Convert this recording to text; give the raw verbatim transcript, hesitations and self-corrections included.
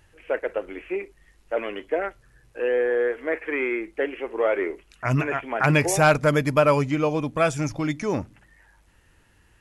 Θα καταβληθεί κανονικά ε, μέχρι τέλη Φεβρουαρίου. Αν, ανεξάρτητα με την παραγωγή λόγω του πράσινου σκουλικιού.